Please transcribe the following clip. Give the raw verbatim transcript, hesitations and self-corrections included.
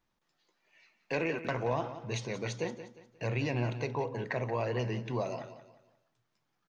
Herri Elkargoa, besteak beste, herrien arteko elkargoa ere deitua da.